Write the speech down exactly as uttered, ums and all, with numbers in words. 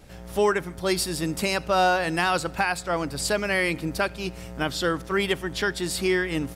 four different places in Tampa, and now as a pastor, I went to seminary in Kentucky, and I've served three different churches here in